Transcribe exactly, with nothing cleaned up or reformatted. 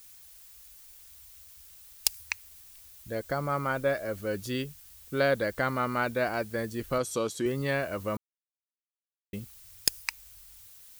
Ɖeka mama ɖe eve dzi kple ɖeka mama ɖe ade dzi ƒe sɔsɔe nye eve.